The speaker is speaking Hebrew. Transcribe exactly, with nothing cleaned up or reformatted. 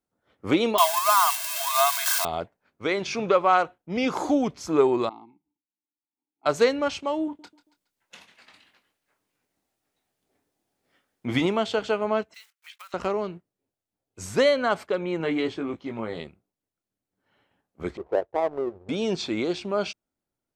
ואם העולם הוא עולם אחד, ואין שום דבר מחוץ לעולם, אז אין משמעות. מבינים מה שעכשיו אמרתי? משפט אחרון. זה נפקא מינה יש אלוקים או אין. וכשאתה מבין שיש משהו,